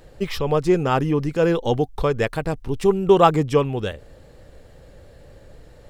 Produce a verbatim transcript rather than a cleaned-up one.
সমাজে নারী অধিকারের অবক্ষয় দেখাটা প্রচণ্ড রাগের জন্ম দেয়।